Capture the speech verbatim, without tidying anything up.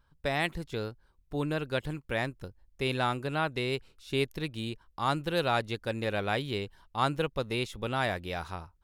पैंह्ट च पुनर्गठन परैंत्त, तेलंगाना दे क्षेत्र गी आंध्र राज्य कन्नै रलाइयै आंध्र प्रदेश बनाया गेआ हा।